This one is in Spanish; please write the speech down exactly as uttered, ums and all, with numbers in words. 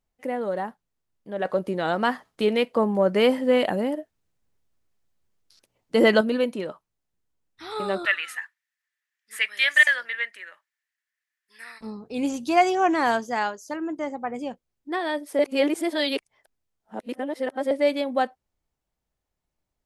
creadora no la ha continuado más. Tiene como desde, a ver, desde el dos mil veintidós y no ¡Ah! actualiza. No puede Septiembre de ser. dos mil veintidós. No. Y ni siquiera dijo nada, o sea, solamente desapareció. Nada, se, y él dice eso, oye, aplicando las bases de ella en Wattpad